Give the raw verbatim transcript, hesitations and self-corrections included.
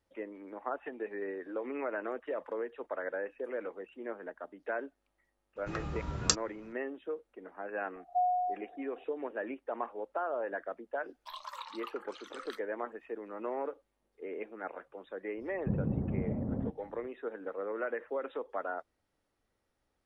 que nos hacen desde el domingo a la noche. Aprovecho para agradecerle a los vecinos de la capital. Realmente es un honor inmenso que nos hayan elegido. Somos la lista más votada de la capital y eso por supuesto que además de ser un honor, eh, es una responsabilidad inmensa. Así que nuestro compromiso es el de redoblar esfuerzos para